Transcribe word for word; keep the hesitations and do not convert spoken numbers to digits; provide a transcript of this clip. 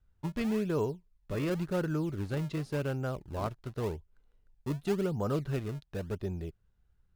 కంపెనీలో పై అధికారులు రిజైన్ చేశారన్న వార్తతో ఉద్యోగుల మనోధైర్యం దెబ్బతింది.